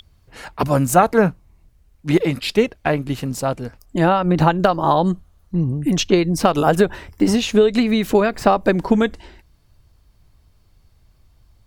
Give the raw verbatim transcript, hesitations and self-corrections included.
Aber ein Sattel, wie entsteht eigentlich ein Sattel? Ja, mit Hand am Arm mhm. entsteht ein Sattel. Also das ist wirklich, wie vorher gesagt, beim Kummet,